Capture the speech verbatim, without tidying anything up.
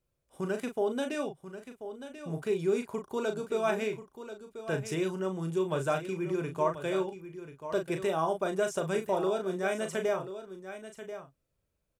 हुनखे फोन न ॾियो, हुनखे फोन न ॾियो, मूंखे इहो ई खुटको लॻो पियो आहे त जे हुन मुंहिंजो मज़ाक़ी वीडियो रिकॉर्ड कयो त किथे आउं पंहिंजा सभई फॉलोअर विञाए न छॾियां।